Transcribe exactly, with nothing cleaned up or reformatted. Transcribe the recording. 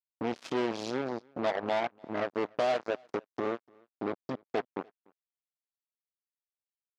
Monsieur Gilles Normand n'avait pas accepté le quiproquo.